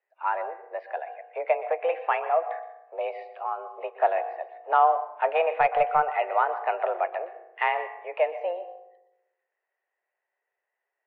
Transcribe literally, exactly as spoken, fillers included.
are in this color here. You can quickly find out based on the color itself. Now again, if I click on advanced control button, and you can see